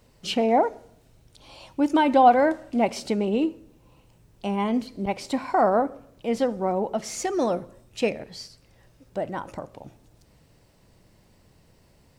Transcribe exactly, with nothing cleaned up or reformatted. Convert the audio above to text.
chair with my daughter next to me, and next to her is a row of similar chairs, but not purple.